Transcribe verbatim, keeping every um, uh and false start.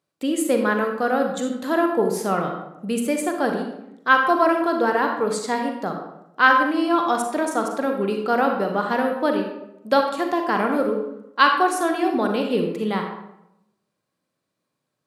ତି ସେମାନଙ୍କର ଯୁଦ୍ଧର କୌଶଳ, ବିଶେଷ କରି ଆକବରଙ୍କ ଦ୍ୱାରା ପ୍ରୋତ୍ସାହିତ ଆଗ୍ନେୟ ଅସ୍ତ୍ରଶସ୍ତ୍ରଗୁଡ଼ିକର ବ୍ୟବହାର ଉପରେ ଦକ୍ଷତା କାରଣରୁ ଆକର୍ଷଣୀୟ ମନେ ହେଉଥିଲା ।